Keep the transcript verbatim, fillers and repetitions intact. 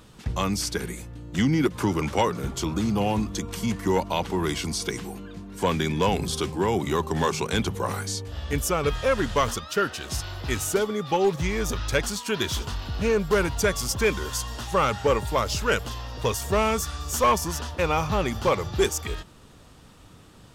unsteady. You need a proven partner to lean on to keep your operation stable. Funding loans to grow your commercial enterprise. Inside of every box of Church's is seventy bold years of Texas tradition. Hand-breaded Texas tenders, fried butterfly shrimp, plus fries, sauces, and a honey butter biscuit.